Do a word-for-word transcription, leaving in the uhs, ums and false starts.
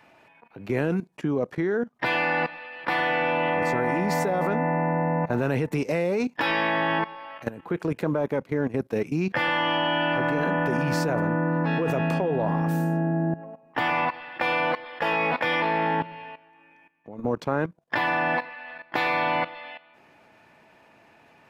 Again, to up here. That's our E seven. And then I hit the A. And I quickly come back up here and hit the E. Again, the E seven with a pull-off. One more time.